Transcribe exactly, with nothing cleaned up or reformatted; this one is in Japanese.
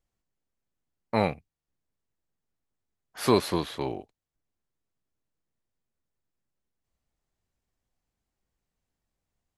うん。そうそうそ